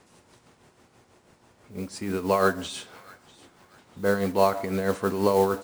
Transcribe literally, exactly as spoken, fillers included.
You can see the large bearing block in there for the lower.